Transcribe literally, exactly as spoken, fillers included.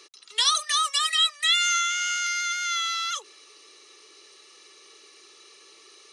No, no, no, no, no!